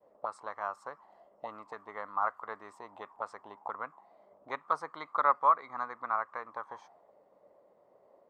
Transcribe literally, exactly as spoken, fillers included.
Pass লেখা আছে, এই নিচের দিকে আমি মার্ক করে দিয়েছি। গেট পাসে ক্লিক করবেন। গেট পাসে ক্লিক করার পর এখানে দেখবেন আরেকটা ইন্টারফেস